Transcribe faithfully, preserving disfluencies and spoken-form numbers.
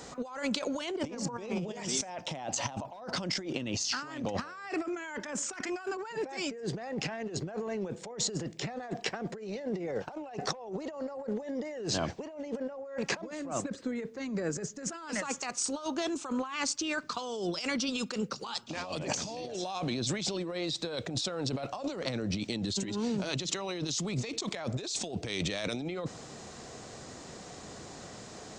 water and get wind in These their brain. These big fat cats have our country in a stranglehold. I'm tired of America sucking on the wind teeth. The fact is, mankind is meddling with forces that cannot comprehend here. Unlike coal, we don't know what wind is. No. We don't even know where it comes wind from. Wind slips through your fingers. It's dishonest. It's like that slogan from last year, coal, energy you can clutch. Now, the coal lobby has recently raised uh, concerns about other energy industries. Mm-hmm. uh, just earlier this week, they took out this full-page ad on the New York